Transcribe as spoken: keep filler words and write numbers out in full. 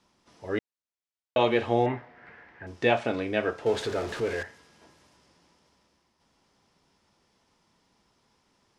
or dog at home, and definitely never post it on Twitter.